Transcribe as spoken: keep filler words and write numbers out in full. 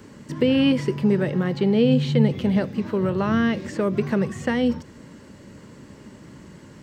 Space, it can be about imagination, it can help people relax or become excited.